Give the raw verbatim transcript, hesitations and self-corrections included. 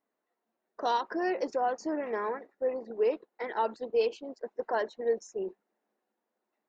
Cocker is also renowned for his wit and observations of the cultural scene.